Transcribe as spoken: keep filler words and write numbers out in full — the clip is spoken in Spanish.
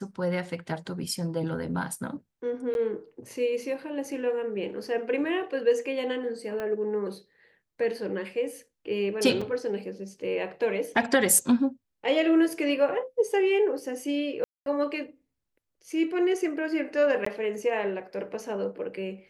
puede afectar tu visión de lo demás, ¿no? Uh-huh. Sí, sí, ojalá sí lo hagan bien. O sea, en primera, pues ves que ya han anunciado algunos personajes, eh, bueno, sí. no personajes, este, actores. Actores. Uh-huh. Hay algunos que digo, ah, está bien, o sea, sí, como que sí pone siempre cierto de referencia al actor pasado, porque